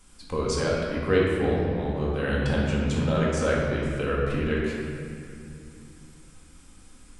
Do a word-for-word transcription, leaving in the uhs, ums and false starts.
Suppose they had to be grateful, although their intentions were not exactly therapeutic.